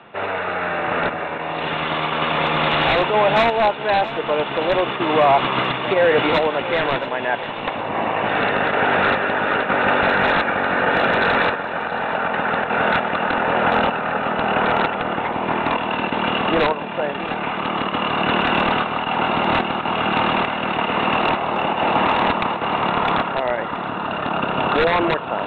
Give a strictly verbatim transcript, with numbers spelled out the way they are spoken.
I will go a hell of a lot faster, but it's a little too uh, scary to be holding a camera under my neck. You know what I'm saying? All right. One more time.